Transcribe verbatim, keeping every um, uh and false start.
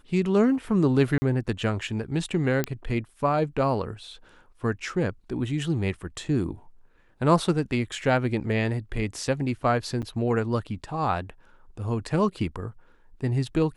He had learned from the liveryman at the junction that Mister Merrick had paid five dollars for a trip that was usually made for two, and also that the extravagant man had paid seventy-five cents more to Lucky Todd, the hotel keeper, than his bill